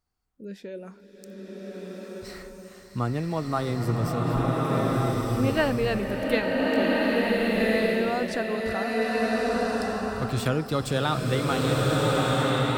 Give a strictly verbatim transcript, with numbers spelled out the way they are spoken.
זו שאלה. מעניין מאוד מה יהיה עם זה בסוף. נראה, נראה, נתעדכן. לא שאלו אותך. אוקיי, שאלו אותי עוד שאלה די מעניינת.